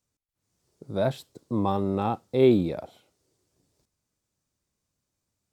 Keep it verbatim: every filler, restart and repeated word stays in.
Vestmannaeyjar